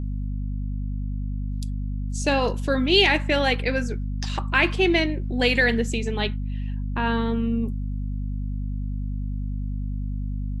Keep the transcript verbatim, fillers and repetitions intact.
So for me, I feel like it was, I came in later in the season, like, um,